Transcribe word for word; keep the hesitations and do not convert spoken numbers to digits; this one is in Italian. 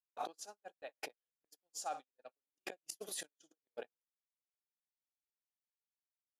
col Thunderdecker, responsabile della politica di istruzione superiore.